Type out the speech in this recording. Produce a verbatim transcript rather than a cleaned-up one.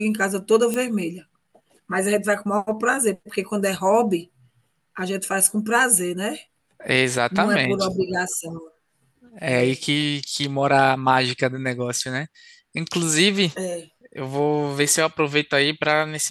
em casa toda vermelha. Mas a gente vai com o maior prazer, porque quando é hobby, a gente faz com prazer, né? Não é por Exatamente. obrigação. É aí que, que mora a mágica do negócio, né? Inclusive, É. eu vou ver se eu aproveito aí para nesse